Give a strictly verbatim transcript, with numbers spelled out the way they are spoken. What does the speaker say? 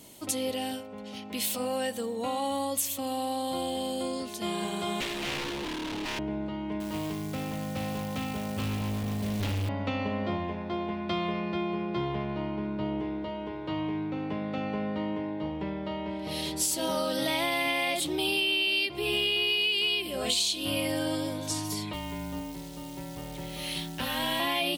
Hold it up before the walls fall down. So let me be your shield. I